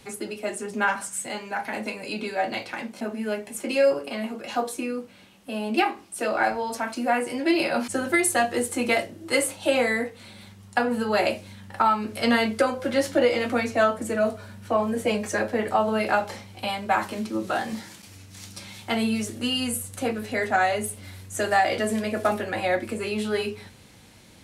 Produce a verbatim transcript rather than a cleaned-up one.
Obviously because there's masks and that kind of thing that you do at nighttime. I hope you like this video and I hope it helps you. And yeah, so I will talk to you guys in the video. So the first step is to get this hair out of the way. Um, and I don't put, just put it in a ponytail because it'll fall in the sink, so I put it all the way up and back into a bun. And I use these type of hair ties so that it doesn't make a bump in my hair, because I usually